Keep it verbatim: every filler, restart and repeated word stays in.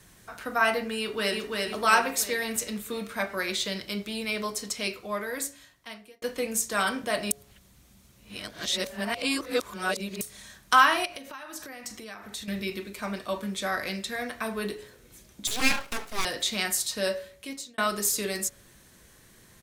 provided me with, with a lot of experience in food preparation and being able to take orders and get the things done that need. I, if I was granted the opportunity to become an open jar intern, I would jump at the chance to get to know the students